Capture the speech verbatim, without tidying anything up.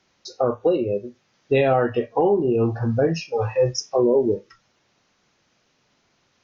are played, they are the only unconventional hands allowed.